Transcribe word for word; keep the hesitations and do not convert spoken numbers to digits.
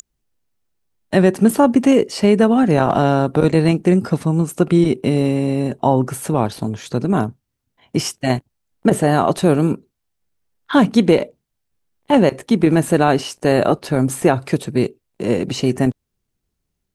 Evet, mesela bir de şey de var ya, e, böyle renklerin kafamızda bir e, algısı var sonuçta, değil mi? İşte mesela atıyorum, ha gibi, evet gibi, mesela işte atıyorum siyah kötü bir e, bir şey.